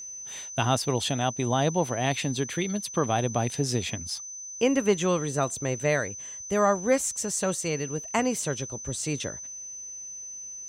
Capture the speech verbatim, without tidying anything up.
The hospital shall not be liable for actions or treatments provided by physicians. Individual results may vary. There are risks associated with any surgical procedure.